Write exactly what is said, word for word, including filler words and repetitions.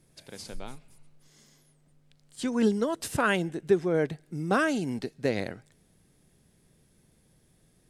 pre seba, you will not find the word mind there.